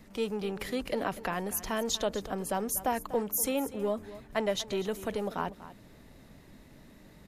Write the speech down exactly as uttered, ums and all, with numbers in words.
gegen den Krieg in Afghanistan startet am Samstag um zehn Uhr an der Stele vor dem Rat.